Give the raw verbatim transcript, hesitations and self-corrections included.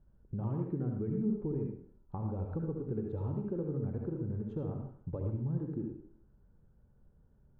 நாளைக்கு நான் வெளியூர் போறேன். அங்க அக்கம் பக்கத்துல ஜாதி கலவரம் நடக்கிறது நினைச்சா பயமா இருக்கு.